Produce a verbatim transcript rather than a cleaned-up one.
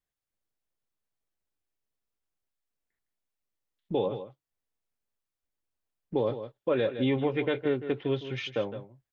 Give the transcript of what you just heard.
Boa, boa. Olha, e eu vou ficar com, a com a tua sugestão.